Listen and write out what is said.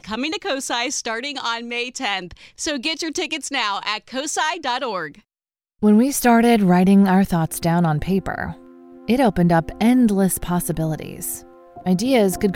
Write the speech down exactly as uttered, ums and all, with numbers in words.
coming to COSI starting on May tenth. So get your tickets now at cosi dot org. When we started writing our thoughts down on paper, it opened up endless possibilities. Ideas could